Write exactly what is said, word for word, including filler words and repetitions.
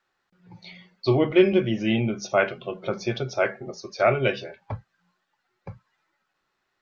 Sowohl blinde wie sehende Zweit- und Drittplatzierte zeigten das soziale Lächeln.